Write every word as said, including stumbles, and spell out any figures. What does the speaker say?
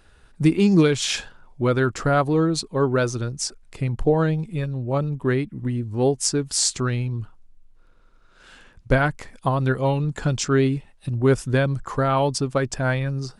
The English, whether travelers or residents, came pouring in one great revulsive stream. Back on their own country, and with them crowds of Italians